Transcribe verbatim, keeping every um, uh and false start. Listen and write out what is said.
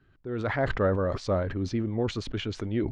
There is a hack driver outside who is even more suspicious than you.